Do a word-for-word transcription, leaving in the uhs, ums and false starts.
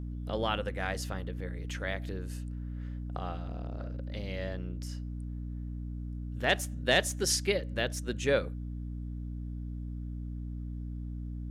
a lot of the guys find it very attractive. Uh, and that's that's the skit. That's the joke.